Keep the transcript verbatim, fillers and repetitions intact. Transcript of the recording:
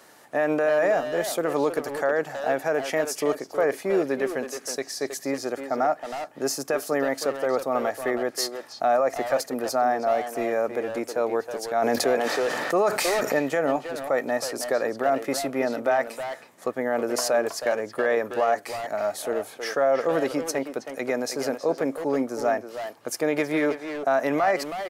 And uh, yeah, there's sort of a look at the card. I've had a chance to look at quite a few of the different six sixties that have come out. This is definitely ranks up there with one of my favorites. Uh, I like the custom design. I like the uh, bit of detail work that's gone into it. The look in general is quite nice. It's got a brown P C B on the back. Flipping around to this side, it's got a gray and black uh, sort of shroud over the heatsink, but again, this is an open cooling design. It's going to give you, uh, in my experience,